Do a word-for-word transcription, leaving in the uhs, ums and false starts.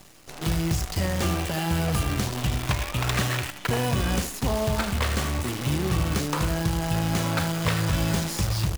These ten thousand more than I thought that you were the last.